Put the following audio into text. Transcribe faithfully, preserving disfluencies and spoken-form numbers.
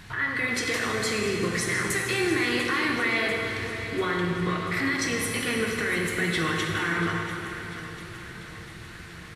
I'm going to get on to the books now. So in May, I read one book, and that is A Game of Thrones by George R R. Martin.